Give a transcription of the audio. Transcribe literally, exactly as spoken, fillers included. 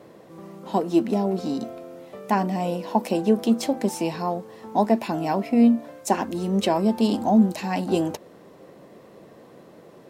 學業優異，但係學期要結束嘅時候，我嘅朋友圈雜染咗一啲我唔太認同。